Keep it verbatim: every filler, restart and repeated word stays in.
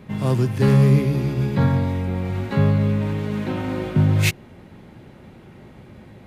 of a day.